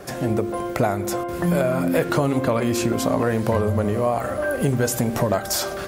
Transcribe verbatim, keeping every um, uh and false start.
in the plant. Uh, economical issues are very important when you are investing products.